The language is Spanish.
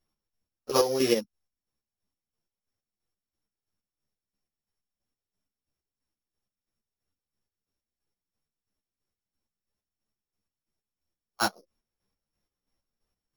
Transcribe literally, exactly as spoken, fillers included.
Todo muy bien. Ah,